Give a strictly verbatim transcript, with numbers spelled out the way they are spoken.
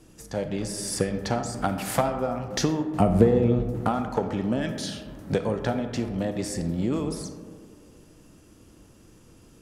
studies centers and further to avail and complement the alternative medicine use